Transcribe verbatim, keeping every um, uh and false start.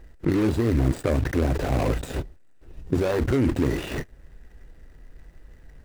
Wir sehen uns dort, Glatthaus. Sei pünktlich.